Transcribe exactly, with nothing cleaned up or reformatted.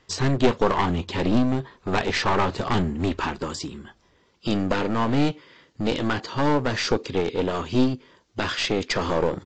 سنگ قرآن کریم و اشارات آن می پردازیم. این برنامه نعمتها و شکر الهی بخش چهارم.